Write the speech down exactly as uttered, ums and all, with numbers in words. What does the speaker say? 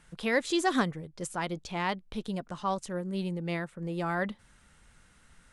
Don't care if she's a hundred, decided Tad, picking up the halter and leading the mare from the yard.